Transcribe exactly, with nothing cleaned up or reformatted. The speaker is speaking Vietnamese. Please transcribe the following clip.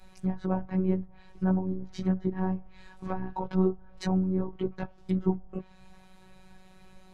Nhà xuất bản Thanh niên năm một nghìn chín trăm chín mươi hai và có thơ trong nhiều tuyển tập in rum.